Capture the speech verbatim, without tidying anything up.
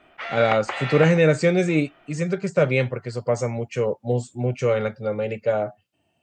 a las futuras generaciones y, y siento que está bien porque eso pasa mucho, mus- mucho en Latinoamérica